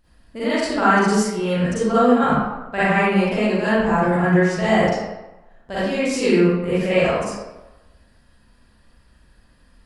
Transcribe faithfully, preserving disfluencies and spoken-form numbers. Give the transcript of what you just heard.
The next devised a scheme to blow him up by hiding a keg of gunpowder under his bed. But here, too, they failed.